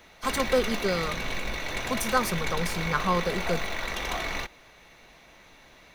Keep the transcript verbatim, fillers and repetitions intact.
他就被一个不知道什么东西，然后的一个